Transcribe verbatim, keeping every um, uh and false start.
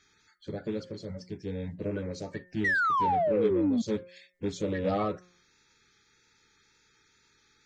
son aquellas personas que tienen problemas afectivos, que tienen problemas, no sé, de soledad,